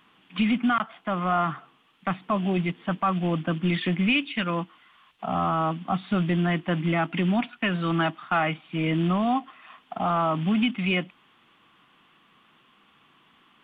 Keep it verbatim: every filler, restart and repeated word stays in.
девятнадцатого распогодится погода ближе к вечеру, особенно это для приморской зоны Абхазии, но будет ветер.